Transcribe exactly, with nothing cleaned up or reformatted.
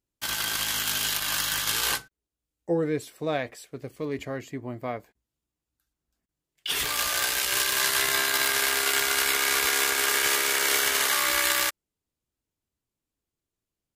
Or this Flex with a fully charged two point five.